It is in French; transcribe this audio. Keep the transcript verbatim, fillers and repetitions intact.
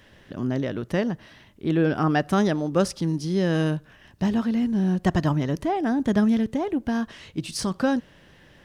On allait à l'hôtel et le, un matin, il y a mon boss qui me dit euh, « Bah alors Hélène, t'as pas dormi à l'hôtel, hein ? T'as dormi à l'hôtel ou pas ? Et tu te sens conne ?»